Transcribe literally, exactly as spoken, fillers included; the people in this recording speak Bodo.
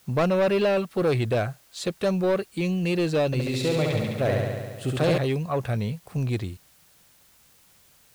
बनवारीलाल पुरोहितआ सेप्टेम्बर इं नैरोजा नैजिसे मायथाइनिफ्राय जुथाइ हायुं आवथानि खुंगिरि।